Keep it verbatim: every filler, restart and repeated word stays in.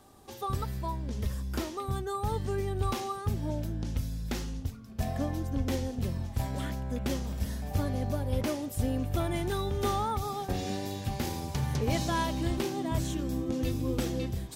On the phone, come on over, you know I'm home. Close the window, lock the door. Funny, but it don't seem funny no more. If I could, I surely would